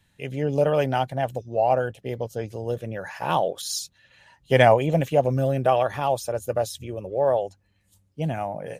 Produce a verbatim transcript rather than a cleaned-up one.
if you're literally not going to have the water to be able to live in your house, you know, even if you have a million dollar house that has the best view in the world, you know,